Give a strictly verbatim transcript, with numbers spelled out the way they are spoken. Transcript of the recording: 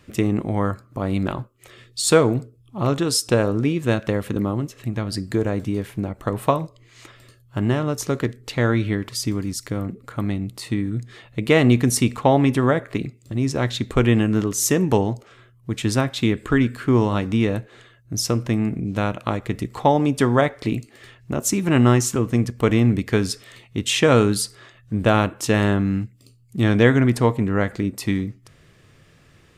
in or by email. So I'll just uh, leave that there for the moment. I think that was a good idea from that profile. And now let's look at Terry here to see what he's going come into. Again, you can see call me directly, and he's actually put in a little symbol, which is actually a pretty cool idea and something that I could do. Call me directly. And that's even a nice little thing to put in, because it shows that um, you know, they're going to be talking directly to